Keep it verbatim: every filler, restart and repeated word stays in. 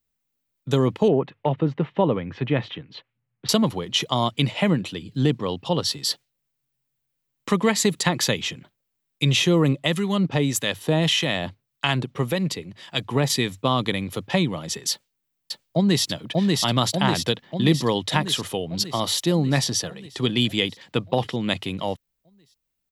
The report offers the following suggestions, some of which are inherently liberal policies. Progressive taxation, ensuring everyone pays their fair share and preventing aggressive bargaining for pay rises. On this note, on this, I must add this, that liberal this, tax this, reforms this, are still necessary to alleviate the bottlenecking of